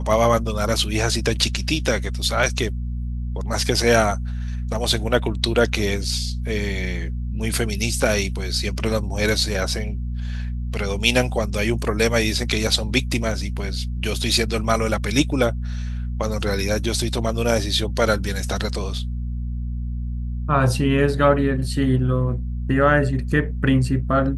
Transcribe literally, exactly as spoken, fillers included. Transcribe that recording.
papá va a abandonar a su hija así tan chiquitita, que tú sabes que por más que sea, estamos en una cultura que es eh, muy feminista y pues siempre las mujeres se hacen, predominan cuando hay un problema y dicen que ellas son víctimas y pues yo estoy siendo el malo de la película, cuando en realidad yo estoy tomando una decisión para el bienestar de todos. Así es, Gabriel, sí, lo te iba a decir que principal